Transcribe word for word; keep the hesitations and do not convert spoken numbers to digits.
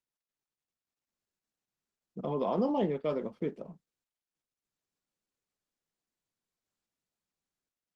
なるほど。アノマリのカードが増えた。